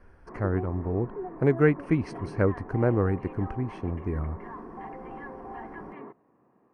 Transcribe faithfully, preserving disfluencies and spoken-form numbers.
carried on board, and a great feast was held to commemorate the completion of the ark.